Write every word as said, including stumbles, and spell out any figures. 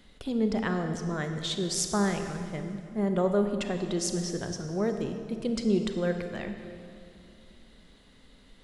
It came into Alan's mind that she was spying on him, and although he tried to dismiss it as unworthy, it continued to lurk there.